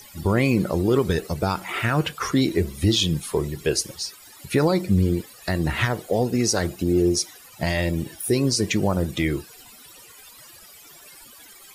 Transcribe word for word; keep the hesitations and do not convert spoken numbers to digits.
brain a little bit about how to create a vision for your business. If you're like me and have all these ideas and things that you want to do,